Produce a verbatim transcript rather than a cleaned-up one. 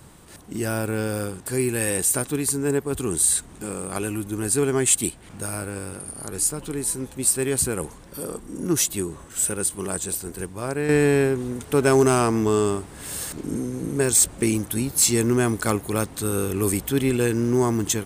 Iar căile statului sunt de nepătruns. Ale lui Dumnezeu le mai știi, dar ale statului sunt misterioase rău. Nu știu să răspund la această întrebare. Totdeauna am mers pe intuiție, nu mi-am calculat loviturile, nu am încercat